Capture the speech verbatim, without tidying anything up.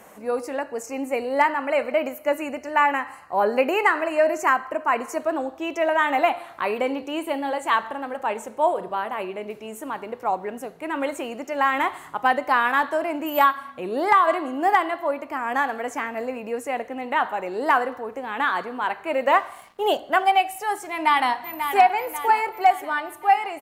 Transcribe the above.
ഉപയോഗിച്ചുള്ള ക്വസ്റ്റ്യൻസ് എല്ലാം നമ്മൾ എവിടെ ഡിസ്കസ് ചെയ്തിട്ടുള്ളതാണ്? ഓൾറെഡി നമ്മൾ ഈ ഒരു ചാപ്റ്റർ പഠിച്ചപ്പോൾ നോക്കിയിട്ടുള്ളതാണ് അല്ലേ? ഐഡൻറ്റിറ്റീസ് എന്നുള്ള ചാപ്റ്റർ നമ്മൾ പഠിച്ചപ്പോൾ ഒരുപാട് ഐഡൻറ്റിറ്റീസും അതിൻ്റെ പ്രോബ്ലംസും ഒക്കെ നമ്മൾ ചെയ്തിട്ടുള്ളതാണ്. അപ്പോൾ അത് കാണാത്തവർ എന്ത് ചെയ്യുക? എല്ലാവരും ഇന്ന് തന്നെ പോയിട്ട് കാണുക. നമ്മുടെ ചാനലിൽ വീഡിയോസ് കിടക്കുന്നുണ്ട്. അപ്പോൾ അതെല്ലാവരും പോയിട്ട് കാണുക, ആരും മറക്കരുത്. ഇനി നമുക്ക് നെക്സ്റ്റ് ക്വസ്റ്റ്യൻ എന്താണ്? Seven square plus one square